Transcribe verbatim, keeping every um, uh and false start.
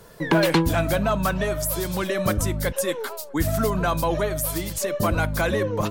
Langana manevzi muli matika tik. We flew na mawevzi chepa na kaliba.